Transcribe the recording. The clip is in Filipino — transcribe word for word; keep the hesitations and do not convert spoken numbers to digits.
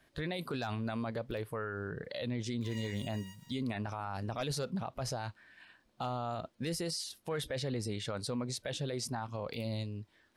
trinay ko lang na mag-apply for energy engineering and yun nga, naka, nakalusot, nakapasa. Uh, this is for specialization. So, mag-specialize na ako in